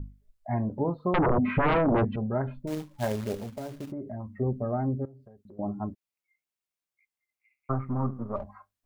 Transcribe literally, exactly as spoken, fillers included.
And also make sure that your brush tool has the opacity and flow parameters set to one hundred. Brush mode is off.